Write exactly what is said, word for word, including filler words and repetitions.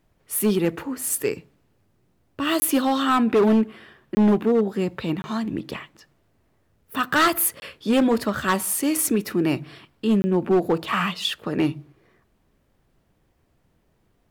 زیر پوسته. بعضی ها هم به اون نبوغ پنهان میگن. فقط یه متخصص میتونه این نبوغ رو کشف کنه.